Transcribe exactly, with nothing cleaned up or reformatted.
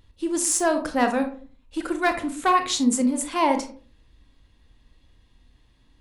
He was so clever, he could reckon fractions in his head.